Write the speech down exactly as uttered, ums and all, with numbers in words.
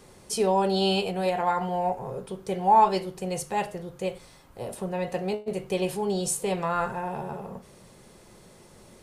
e noi eravamo tutte nuove, tutte inesperte, tutte eh, fondamentalmente telefoniste, ma